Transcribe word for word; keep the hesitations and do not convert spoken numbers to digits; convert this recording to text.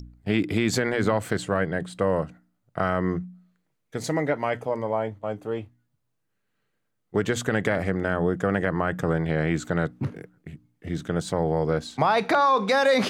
He He's in his office right next door. Um, can someone get Michael on the line, line three? We're just going to get him now. We're going to get Michael in here. He's going to he's going to solve all this. Michael, getting